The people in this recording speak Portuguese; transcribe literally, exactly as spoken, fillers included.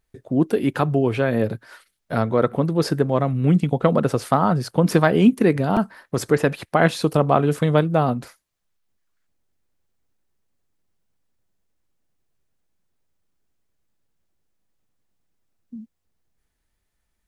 executa e acabou, já era. Agora, quando você demora muito em qualquer uma dessas fases, quando você vai entregar, você percebe que parte do seu trabalho já foi invalidado.